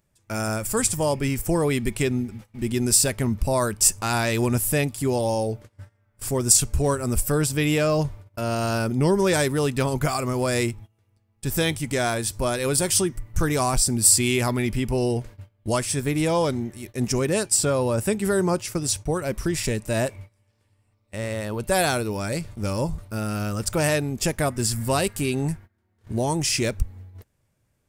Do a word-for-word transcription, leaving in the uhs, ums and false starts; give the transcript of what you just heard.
Uh, first of all, before we begin begin the second part, I want to thank you all for the support on the first video. Uh, normally, I really don't go out of my way to thank you guys, but it was actually pretty awesome to see how many people watched the video and enjoyed it. So uh, thank you very much for the support. I appreciate that. And with that out of the way, though, uh, let's go ahead and check out this Viking longship.